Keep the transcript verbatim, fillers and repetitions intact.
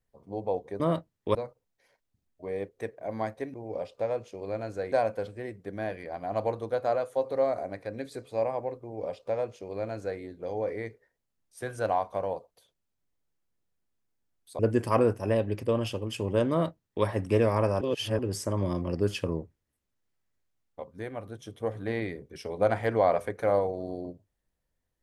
مطلوبة وكده، اه و... وبتبقى معتمد واشتغل شغلانه زي على تشغيل الدماغ. يعني انا برضو جت عليا فتره انا كان نفسي بصراحه برضو اشتغل شغلانه زي اللي هو ايه، سيلز العقارات. بصراحة. الحاجات دي اتعرضت عليا قبل كده وانا شغال شغلانه، واحد جالي وعرض عليا الشهاده بس انا ما ما رضيتش اروح. طب ليه ما رضيتش تروح؟ ليه؟ دي شغلانه حلوه على فكره،